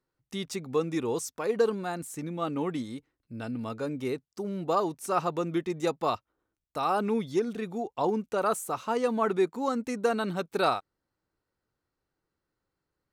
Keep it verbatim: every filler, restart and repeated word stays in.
ಇತ್ತೀಚಿಗ್ ಬಂದಿರೋ spider man cinema ನೋಡಿ ನನ್ ಮಗಂಗೆ ತುಂಬಾ ಉತ್ಸಾಹ ಬಂದ್ಬಿಟಿದ್ಯಪ್ಪ! ತಾನೂ ಎಲ್ರಿಗೂ ಅವ್ನ್ ಥರ ಸಹಾಯ ಮಾಡ್ಬೇಕು ಅಂತಿದ್ದ ನನ್ಹತ್ರ.